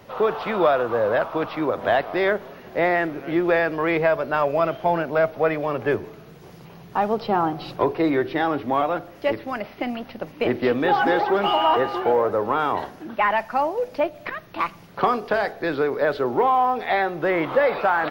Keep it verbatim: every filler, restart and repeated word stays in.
Put you out of there. That puts you back there. And you, Anne-Marie, have it now one opponent left. What do you want to do? I will challenge. Okay, your challenge, Marla. Just if, want to send me to the bench. If you miss this one, it's for the round. Got a cold? Take contact. Contact is a, as a wrong, and the daytime